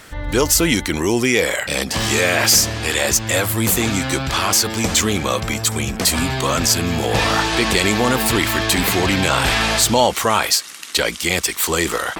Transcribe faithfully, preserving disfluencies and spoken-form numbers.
Built so you can rule the air. And yes, it has everything you could possibly dream of between two buns and more. Pick any one of three for two forty-nine. Small price, gigantic flavor.